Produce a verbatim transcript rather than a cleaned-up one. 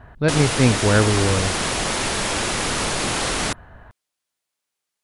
Let me think where we were.